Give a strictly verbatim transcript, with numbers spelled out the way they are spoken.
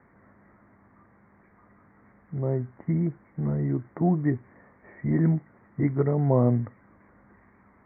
найти на ютубе фильм игроман